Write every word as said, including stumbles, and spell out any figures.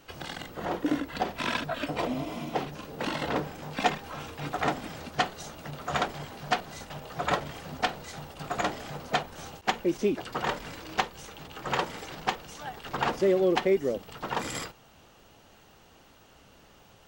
Hey, T. What? Say hello to Pedro.